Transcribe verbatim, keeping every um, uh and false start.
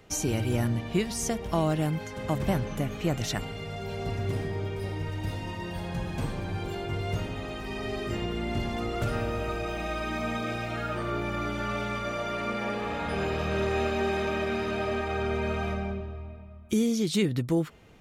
Serien Huset Arendt av Bente Pedersen. I ljudbok